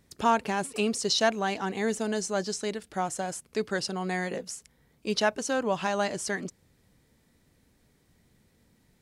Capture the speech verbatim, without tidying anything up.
This podcast aims to shed light on Arizona's legislative process through personal narratives. Each episode will highlight a certain